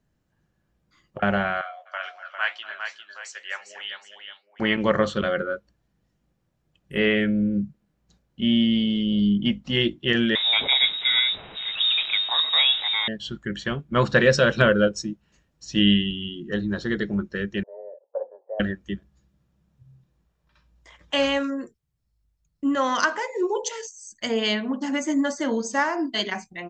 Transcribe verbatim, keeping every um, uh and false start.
para, para algunas máquinas. O sea, sería muy, muy, muy engorroso, la verdad. Em, y, y ti- el, eh, suscripción, me gustaría saber la verdad si, si el gimnasio que te comenté tiene en Argentina. Em, no, acá muchas, eh, muchas veces no se usa de las franquicias.